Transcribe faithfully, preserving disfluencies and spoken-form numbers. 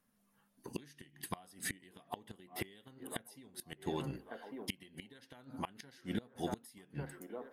Berüchtigt war sie für ihre autoritären Erziehungsmethoden, die den Widerstand mancher Schüler provozierten.